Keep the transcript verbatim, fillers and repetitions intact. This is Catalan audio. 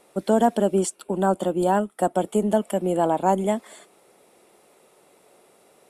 El motor ha previst un altre vial que partint del camí de la Ratlla